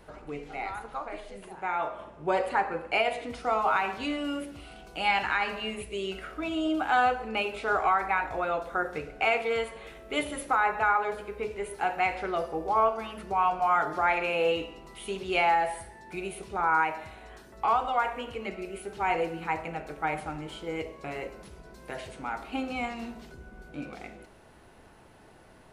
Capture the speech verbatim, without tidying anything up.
with that. So questions about what type of edge control I use, and I use the Cream of Nature Argan Oil Perfect Edges. This is five dollars. You can pick this up at your local Walgreens, Walmart, Rite Aid, C V S, Beauty Supply. Although I think in the Beauty Supply they be hiking up the price on this shit, but that's just my opinion. Anyway.